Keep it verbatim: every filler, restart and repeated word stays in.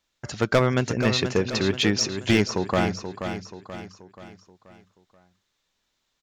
Part of a government initiative to reduce vehicle crime.